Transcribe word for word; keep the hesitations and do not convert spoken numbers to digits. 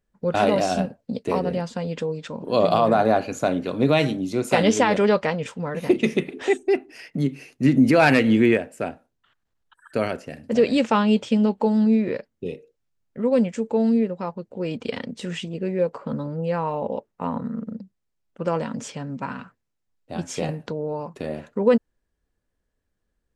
我知道新澳大利亚算一周一周，我澳大利亚是算一周，没关系，你就算。感觉下一周就要赶你出门的感觉。你你你就按照一个月算多少钱？那就一房一厅的公寓。对，如果你住公寓的话会贵一点，就是一个月可能要嗯不到两千吧，一千多。对，如果